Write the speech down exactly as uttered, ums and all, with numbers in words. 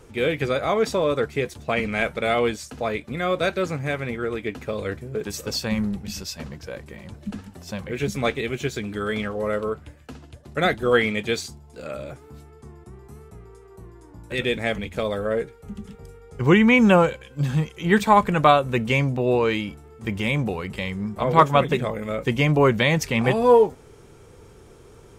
good, because I always saw other kids playing that, but I always like, you know, that doesn't have any really good color to it. It's so. the same. It's the same exact game. Same. It was just in, like it was just in green or whatever, or not green. It just uh, it didn't have any color, right? What do you mean? No, you're talking about the Game Boy, the Game Boy game. I'm oh, talking about the talking about? the Game Boy Advance game. It, oh,